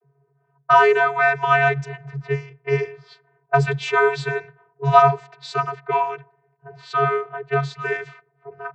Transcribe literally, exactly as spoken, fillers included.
I know where my identity is, as a chosen, loved son of God, and so I just live from that